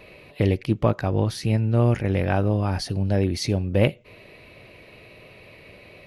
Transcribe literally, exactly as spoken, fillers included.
El equipo acabó siendo relegado a Segunda División B.